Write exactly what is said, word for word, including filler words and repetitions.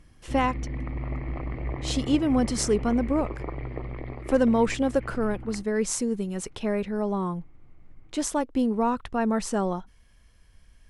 fact, she even went to sleep on the brook, for the motion of the current was very soothing as it carried her along, just like being rocked by Marcella.